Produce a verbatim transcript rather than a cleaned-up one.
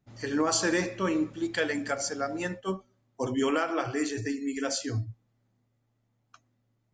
El no hacer esto implica el encarcelamiento por violar las leyes de inmigración.